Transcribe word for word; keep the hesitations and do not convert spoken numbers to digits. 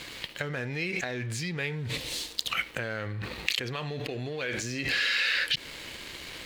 un moment donné, elle dit même, euh, quasiment mot pour mot, elle dit